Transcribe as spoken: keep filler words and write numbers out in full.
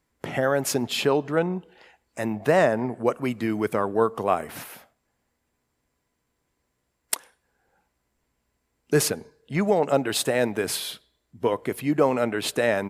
parents and children, and then what we do with our work life. Listen, you won't understand this book if you don't understand